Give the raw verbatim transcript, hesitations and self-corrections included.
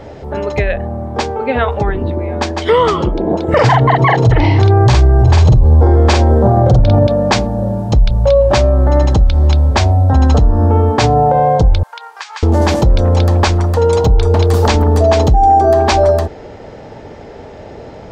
And look at look at how orange we are.